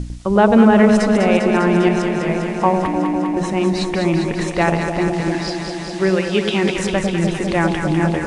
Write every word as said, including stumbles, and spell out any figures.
Eleven letters today and nine yesterday, all the same strain of ecstatic thankfulness. Really, you can't expect me to sit down to another